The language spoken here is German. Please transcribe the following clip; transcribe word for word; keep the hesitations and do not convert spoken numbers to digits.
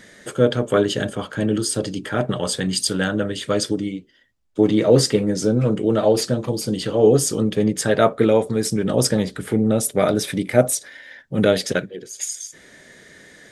aufgehört habe, weil ich einfach keine Lust hatte, die Karten auswendig zu lernen, damit ich weiß, wo die, wo die Ausgänge sind. Und ohne Ausgang kommst du nicht raus. Und wenn die Zeit abgelaufen ist und du den Ausgang nicht gefunden hast, war alles für die Katz. Und da habe ich gesagt, nee, das ist